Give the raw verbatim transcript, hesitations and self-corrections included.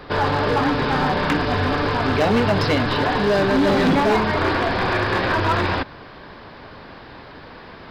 Gamit ang sensya.